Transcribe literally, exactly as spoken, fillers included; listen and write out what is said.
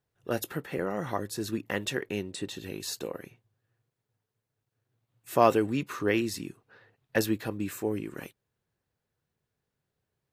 Let's prepare our hearts as we enter into today's story. Father, we praise you as we come before you right now.